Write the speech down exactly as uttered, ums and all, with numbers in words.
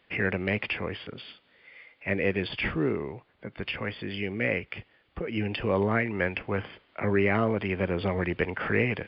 here to make choices. And it is true that the choices you make put you into alignment with a reality that has already been created.